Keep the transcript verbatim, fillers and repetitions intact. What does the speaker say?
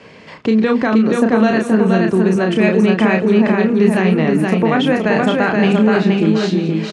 Kingdom Come Secular Recenzentu vyznačuje unikátním herním designem. Co považujete za ta nejdůležitější?